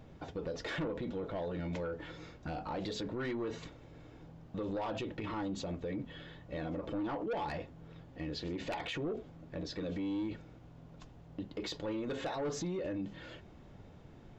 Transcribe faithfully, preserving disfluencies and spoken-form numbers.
but that's kind of what people are calling them, where uh, I disagree with the logic behind something, and I'm going to point out why, and it's going to be factual, and it's going to be explaining the fallacy and